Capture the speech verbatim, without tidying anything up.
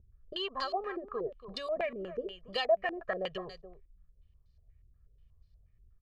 ఈ భవమునకు జోడనేది గడపన తలదు.